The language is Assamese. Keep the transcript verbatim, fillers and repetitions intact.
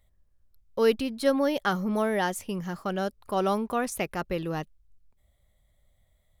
ঐতিহ্যময়ী আহোমৰ ৰাজসিংহাসনত কলংকৰ চেকা পেলোৱাত